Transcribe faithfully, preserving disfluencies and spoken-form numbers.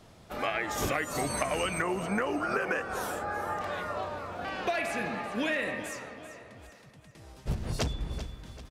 My psycho power knows no limits! Bison wins!